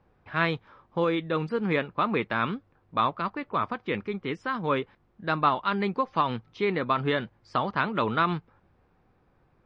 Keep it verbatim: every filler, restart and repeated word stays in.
hai. Hội đồng dân huyện khóa mười tám báo cáo kết quả phát triển kinh tế xã hội, đảm bảo an ninh quốc phòng trên địa bàn huyện sáu tháng đầu năm.